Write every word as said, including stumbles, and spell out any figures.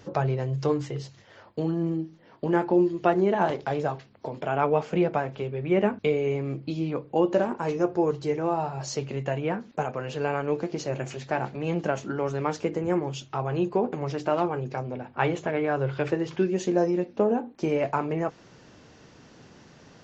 pálida. Entonces, un, una compañera ha ido a comprar agua fría para que bebiera eh, y otra ha ido por hielo a secretaría para ponérsela a la nuca y que se refrescara. Mientras los demás que teníamos abanico, hemos estado abanicándola. Ahí está que ha llegado el jefe de estudios y la directora, que han venido a